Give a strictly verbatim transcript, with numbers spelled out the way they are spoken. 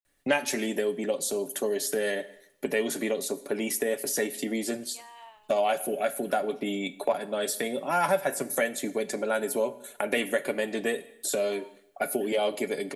naturally there will be lots of tourists there, but there will also be lots of police there for safety reasons. Yeah. So I thought I thought that would be quite a nice thing. I have had some friends who went to Milan as well, and they've recommended it. So I thought, yeah, I'll give it a